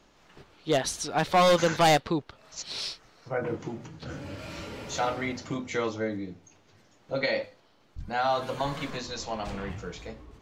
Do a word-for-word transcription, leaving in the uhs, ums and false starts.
Yes, I follow them via poop. Via their poop. Sean reads poop trails very good. Okay, now the monkey business one I'm gonna read first, okay?